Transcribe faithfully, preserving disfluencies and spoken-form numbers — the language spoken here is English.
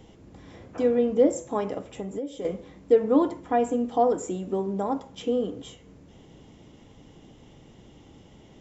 during this point of transition the road pricing policy will not change